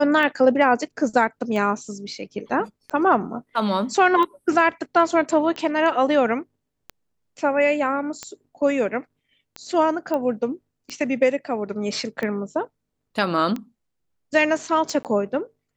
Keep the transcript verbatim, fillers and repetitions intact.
önlü arkalı birazcık kızarttım yağsız bir şekilde. Tamam mı? Tamam. Sonra onu kızarttıktan sonra tavuğu kenara alıyorum. Tavaya yağımı su- koyuyorum. Soğanı kavurdum. İşte biberi kavurdum yeşil kırmızı. Tamam. Üzerine salça koydum.